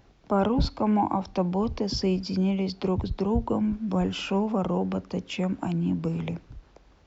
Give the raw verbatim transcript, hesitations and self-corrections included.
по русскому автоботы соединились друг с другом большого робота чем они были